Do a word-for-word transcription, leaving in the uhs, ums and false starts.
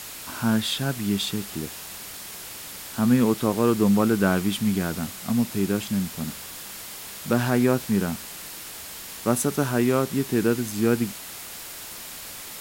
هر شب یه شکله. همه اتاقا رو دنبال درویش میگردم اما پیداش نمیکنم. به حیاط میرم. وسط حیاط یه تعداد زیادی